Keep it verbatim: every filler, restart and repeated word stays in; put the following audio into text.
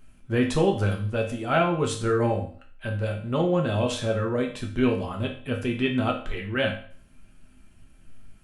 They told them that the isle was their own and that no one else had a right to build on it if they did not pay rent.